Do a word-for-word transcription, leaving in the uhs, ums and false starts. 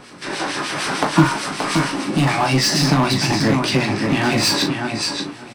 Yeah, well, he's, he's always been a great kid. You know, he's, you know, he's